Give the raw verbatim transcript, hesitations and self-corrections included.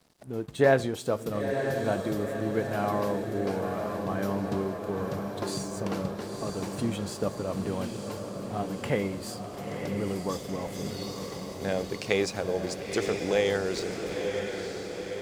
the jazzier stuff that, that I do with Rubit Hour or uh, my own group or just some of the other fusion stuff that I'm doing, uh, the K's really work well for me. Now the K's had all these different layers and